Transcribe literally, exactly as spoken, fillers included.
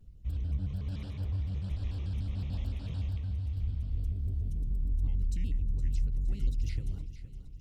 The team waits for the whales to show up.